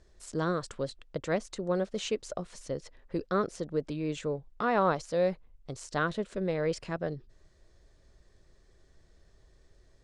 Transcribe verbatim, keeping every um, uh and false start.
This last was addressed to one of the ship's officers, who answered with the usual, "Aye, aye, sir," and started for Mary's cabin.